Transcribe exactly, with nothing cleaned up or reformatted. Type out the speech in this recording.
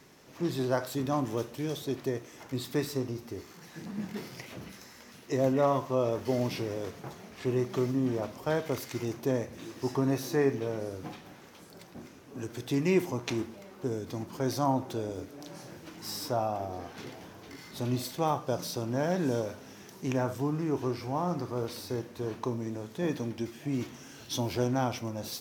plus les accidents de voiture, c'était une spécialité. Et alors, euh, bon, je, je l'ai connu après parce qu'il était... Vous connaissez le, le petit livre qui euh, donc présente euh, sa, son histoire personnelle. Il a voulu rejoindre cette communauté, donc depuis son jeune âge monastique.